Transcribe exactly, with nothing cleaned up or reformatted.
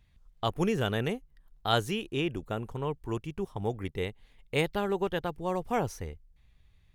আপুনি জানেনে আজি এই দোকানখনৰ প্ৰতিটো সামগ্ৰীতে এটাৰ লগত এটা পোৱাৰ অফাৰ আছে?